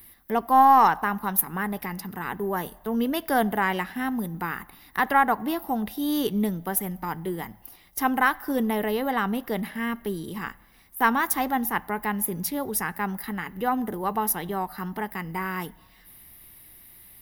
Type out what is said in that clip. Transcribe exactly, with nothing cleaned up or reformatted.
แล้วก็ตามความสามารถในการชำระด้วยตรงนี้ไม่เกินรายละ ห้าหมื่น บาทอัตราดอกเบี้ยคงที่ หนึ่งเปอร์เซ็นต์ ต่อเดือนชำระคืนในระยะเวลาไม่เกินห้าปีค่ะสามารถใช้บรรษัทประกันสินเชื่ออุตสาหกรรมขนาดย่อมหรือว่าบสย.ค้ำประกันได้